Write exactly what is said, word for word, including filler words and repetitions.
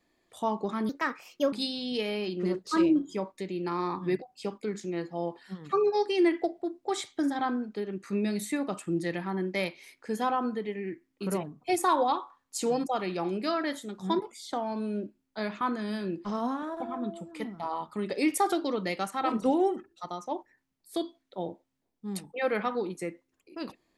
하고 하니까 여기에 있는 한국 기업들이나 음. 외국 기업들 중에서 음. 한국인을 꼭 뽑고 싶은 사람들은 분명히 수요가 존재를 하는데 그 사람들을 이제 그럼. 회사와 지원자를 연결해주는 커넥션을 하는 아~ 걸 하면 좋겠다. 그러니까 일차적으로 내가 사람 너무 받아서 쏟, 어, 음. 정렬을 하고 이제